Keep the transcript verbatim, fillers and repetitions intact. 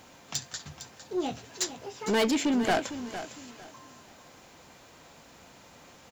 Нет, нет. Найди фильм «Брат».